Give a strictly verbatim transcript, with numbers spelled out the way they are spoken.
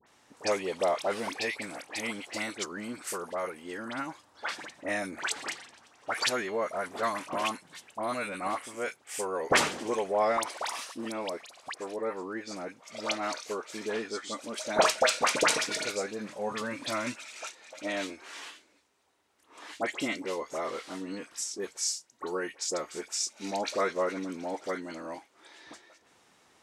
tell you about. I've been taking that painting Tangerine for about a year now, and I tell you what, I've gone on on it and off of it for a little while. You know, like for whatever reason, I run out for a few days or something like that because I didn't order in time, and I can't go without it. I mean, it's it's great stuff. It's multivitamin, multi-mineral.